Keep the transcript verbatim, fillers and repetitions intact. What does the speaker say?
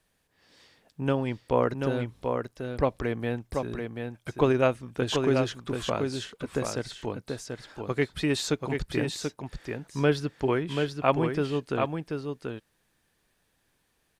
Não importa, não importa propriamente, propriamente a qualidade das qualidade coisas que tu fazes, coisas que tu até, fazes certo ponto. até certo ponto. Ok, que precisas ser okay, competente, ser competente mas, depois, mas depois há muitas outras, há muitas outras